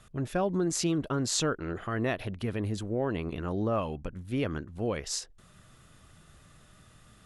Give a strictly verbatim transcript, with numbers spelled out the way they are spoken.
When Feldman seemed uncertain, Harnett had given his warning in a low but vehement voice.